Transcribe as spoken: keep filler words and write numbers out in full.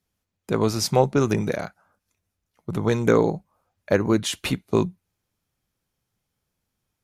There was a small building there, with a window at which people